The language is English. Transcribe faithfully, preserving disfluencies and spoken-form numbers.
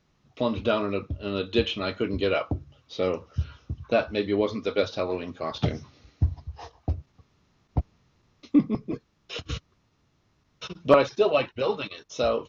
plunged down in a, in a ditch and I couldn't get up. So that maybe wasn't the best Halloween costume. But I still like building it. So